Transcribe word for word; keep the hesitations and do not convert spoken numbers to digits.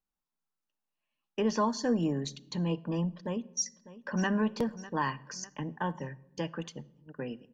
It is also used to make nameplates, commemorative plaques, and other decorative engravings.